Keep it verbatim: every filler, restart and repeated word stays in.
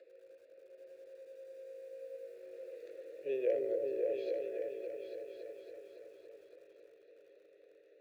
Я надеюсь.